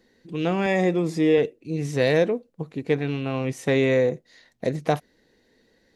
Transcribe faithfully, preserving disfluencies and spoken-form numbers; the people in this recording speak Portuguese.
Não é reduzir em zero, porque querendo ou não, isso aí é, é de estar